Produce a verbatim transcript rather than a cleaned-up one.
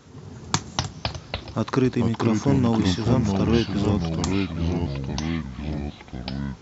открытый микрофон новый сезон второй эпизод